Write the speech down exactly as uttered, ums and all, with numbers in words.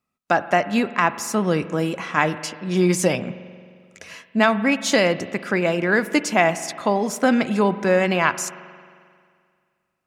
but that you absolutely hate using. Now, Richard, the creator of the test, calls them your burnouts.